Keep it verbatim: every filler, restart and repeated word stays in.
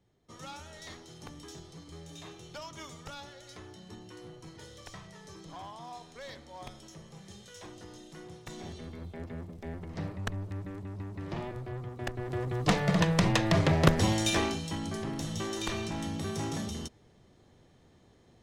Right, don't do right. Oh, play it, boy.